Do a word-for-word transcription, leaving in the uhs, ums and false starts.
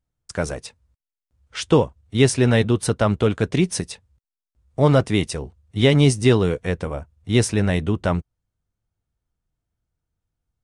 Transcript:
сказать: «Что, если найдутся там только тридцать?» Он ответил: «Я не сделаю этого, если найду там